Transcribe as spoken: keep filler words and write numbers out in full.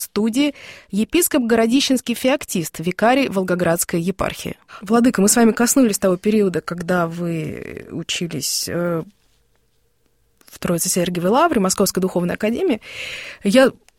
В студии епископ Городищенский феоктист, викарий Волгоградской епархии. Владыка, мы с вами коснулись того периода, когда вы учились в Троице-Сергиевой лавре, Московской духовной академии. Я